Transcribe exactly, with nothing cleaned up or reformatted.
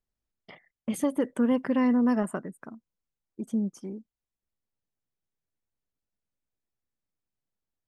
え、それってどれくらいの長さですか？一日。